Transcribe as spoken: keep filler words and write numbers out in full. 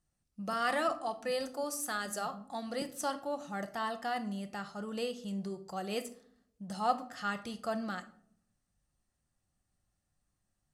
बाह्र अप्रेलको साँझ अमृतसरको हडतालका नेताहरूले हिन्दू कलेज, धब खाटिकनमा